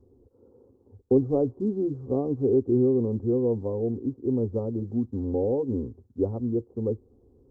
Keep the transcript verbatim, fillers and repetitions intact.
Und falls Sie sich fragen, verehrte Hörerinnen und Hörer, warum ich immer sage Guten Morgen, wir haben jetzt zum Beispiel